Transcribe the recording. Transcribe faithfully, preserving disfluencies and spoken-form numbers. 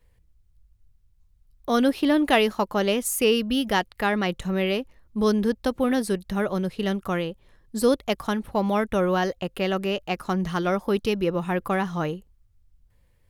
অনুশীলনকাৰীসকলে চেইবি গাটকাৰ মাধ্যমেৰে বন্ধুত্বপূৰ্ণ যুদ্ধৰ অনুশীলন কৰে য'ত এখন ফ'মৰ তৰোৱাল একেলগে এখন ঢালৰ সৈতে ব্যৱহাৰ কৰা হয়।